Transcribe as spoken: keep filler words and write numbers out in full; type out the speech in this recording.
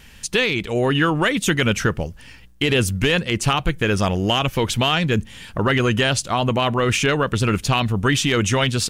state or your rates are going to triple. It has been a topic that is on a lot of folks' mind, and a regular guest on the Bob Rose Show, Representative Tom Fabricio, joins us